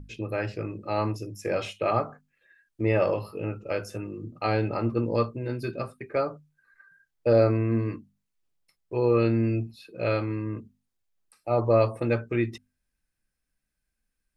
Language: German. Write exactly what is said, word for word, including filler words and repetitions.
zwischen Reich und Arm sind sehr stark, mehr auch äh, als in allen anderen Orten in Südafrika. Ähm, und ähm, aber von der Politik